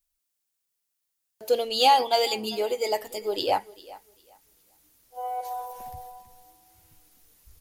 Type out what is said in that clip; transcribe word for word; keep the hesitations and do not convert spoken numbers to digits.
L'autonomia è una delle migliori della categoria.